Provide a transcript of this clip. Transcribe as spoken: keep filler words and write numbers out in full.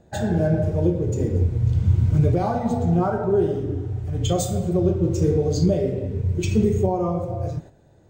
Then for the liquid table. When the values do not agree, an adjustment to the liquid table is made, which can be thought of as